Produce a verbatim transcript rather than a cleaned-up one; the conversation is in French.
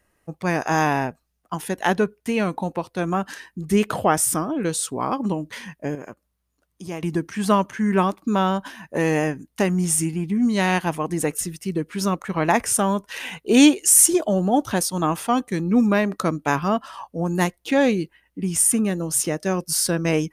On peut a en fait, adopter un comportement décroissant le soir, donc heu, y aller de plus en plus lentement, heu, tamiser les lumières, avoir des activités de plus en plus relaxantes et si on montre à son enfant que nous-mêmes, comme parents, on accueille les signes annonciateurs du sommeil,